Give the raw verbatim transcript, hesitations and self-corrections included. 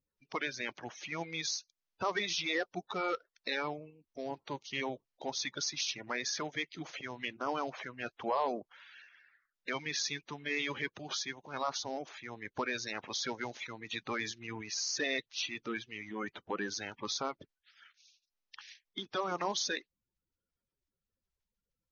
por exemplo, filmes, talvez de época é um ponto que eu consigo assistir, mas se eu ver que o filme não é um filme atual, eu me sinto meio repulsivo com relação ao filme. Por exemplo, se eu ver um filme de dois mil e sete, dois mil e oito, por exemplo, sabe? Então eu não sei.